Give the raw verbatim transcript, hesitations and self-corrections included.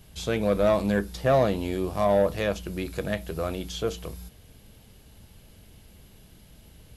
single it out, and they're telling you how it has to be connected on each system.